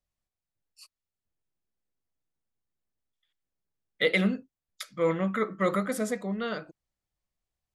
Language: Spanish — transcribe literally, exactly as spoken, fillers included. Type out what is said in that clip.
El, el un- pero no creo, pero creo que se hace con una.